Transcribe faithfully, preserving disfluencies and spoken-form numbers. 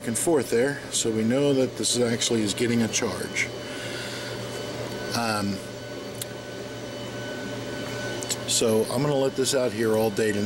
and forth there, so we know that this actually is getting a charge. Um, so I'm going to let this out here all day tonight.